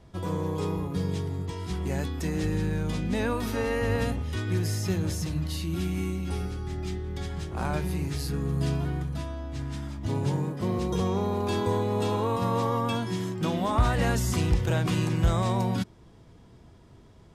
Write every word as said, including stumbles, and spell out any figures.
E até o meu ver e o seu sentir avisou. Oh, oh, oh, oh. Não olha assim pra mim, não.